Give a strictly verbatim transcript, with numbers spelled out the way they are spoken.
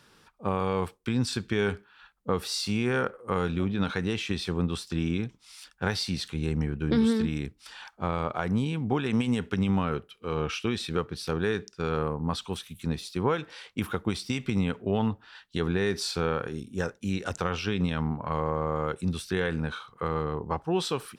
В принципе, все люди, находящиеся в индустрии, российской, я имею в виду, индустрии, mm-hmm. они более-менее понимают, что из себя представляет Московский кинофестиваль и в какой степени он является и отражением индустриальных вопросов,